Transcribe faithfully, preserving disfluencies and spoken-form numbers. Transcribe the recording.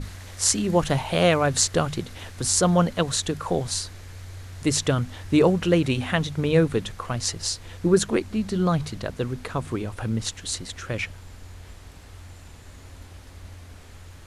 See what a hare I've started for someone else to course." This done, the old lady handed me over to Chrysis, who was greatly delighted at the recovery of her mistress's treasure.